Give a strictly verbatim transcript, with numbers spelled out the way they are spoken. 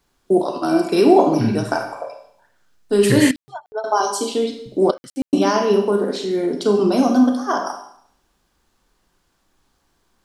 我们给我们一个反馈。嗯、对，所以这样的话，其实我的心理压力或者是就没有那么大了。